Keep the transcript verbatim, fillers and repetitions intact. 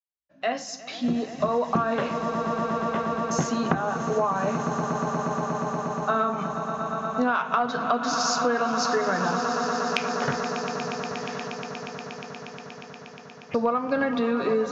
S P O I C Y. Um, yeah, I'll, ju I'll just display it on the screen right now. So what I'm gonna do is